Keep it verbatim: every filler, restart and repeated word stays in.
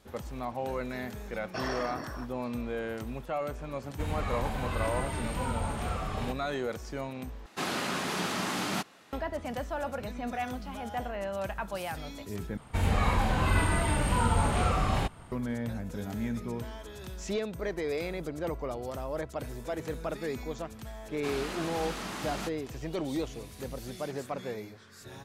Persona jóvenes, creativas, donde muchas veces no sentimos el trabajo como trabajo, sino como, como una diversión. Nunca te sientes solo porque siempre hay mucha gente alrededor apoyándote. Eh, a entrenamientos. Siempre T V N permite a los colaboradores participar y ser parte de cosas que uno se, hace, se siente orgulloso de participar y ser parte de ellos.